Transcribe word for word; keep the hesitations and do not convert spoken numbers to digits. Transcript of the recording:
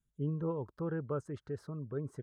ᱤᱧ ᱫᱚ ᱚᱠᱛᱚ ᱨᱮ ᱵᱟᱥ ᱥᱴᱮᱥᱚᱱ ᱵᱟᱹᱧ ᱥᱮᱴᱮᱨ